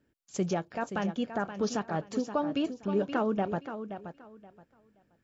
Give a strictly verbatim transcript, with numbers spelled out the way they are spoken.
Sejak kapan kitab pusaka Cukong Pit Liu kau dapat?